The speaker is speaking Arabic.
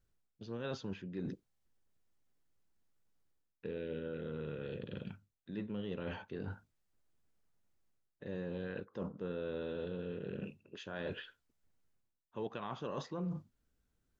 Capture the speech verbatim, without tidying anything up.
اسماعيل اصلا مش في الجلد. آه... ليه دماغي رايحة كده. آه... طب آه... مش عارف. هو كان عشرة اصلا.